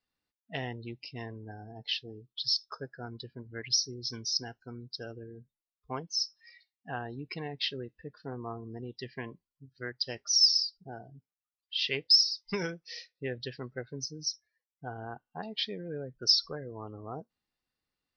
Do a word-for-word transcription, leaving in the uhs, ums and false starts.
and you can uh, actually just click on different vertices and snap them to other points. Uh, you can actually pick from among many different vertex uh, shapes if you have different preferences. Uh, I actually really like the square one a lot.